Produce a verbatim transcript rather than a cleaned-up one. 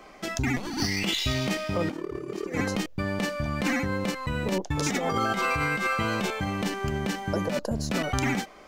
Oh, oh, a star. I got that star.